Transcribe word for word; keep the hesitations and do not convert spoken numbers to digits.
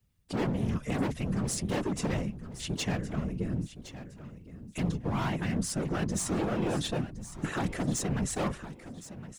Tell me how everything comes together today, she chattered on again. She chattered on again. And why I am so glad to see you, Alyosha. I couldn't say myself. I couldn't say myself.